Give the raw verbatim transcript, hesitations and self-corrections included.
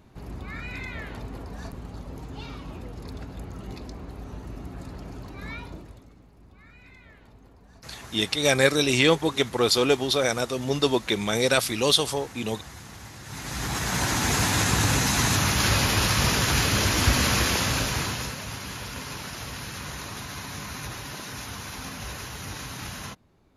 Y es que gané religión porque el profesor le puso a ganar a todo el mundo porque el man era filósofo y no.